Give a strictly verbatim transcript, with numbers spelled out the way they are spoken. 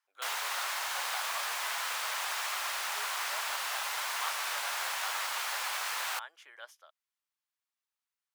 शीड आसता.